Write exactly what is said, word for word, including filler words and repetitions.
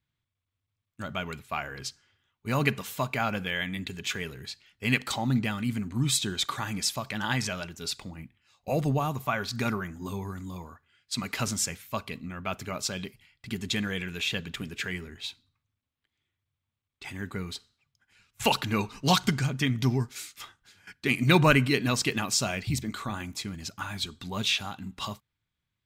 right by where the fire is. We all get the fuck out of there and into the trailers. They end up calming down. Even Rooster is crying his fucking eyes out at this point. All the while, the fire's guttering lower and lower. So my cousins say, fuck it, and they're about to go outside to, to get the generator to the shed between the trailers. Tanner goes, fuck no, lock the goddamn door. Ain't nobody getting else getting outside. He's been crying too, and his eyes are bloodshot and puffed.